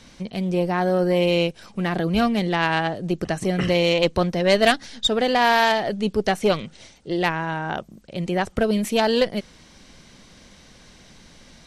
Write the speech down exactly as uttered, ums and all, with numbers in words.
han llegado de una reunión en la Diputación de Pontevedra sobre la Diputación, la entidad provincial